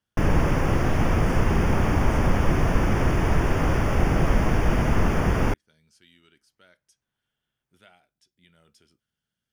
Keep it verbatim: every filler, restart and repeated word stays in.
So you would expect that, you know, to